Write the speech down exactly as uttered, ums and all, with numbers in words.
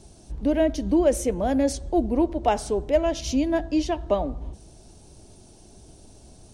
Durante duas semanas, o grupo passou pela China e Japão.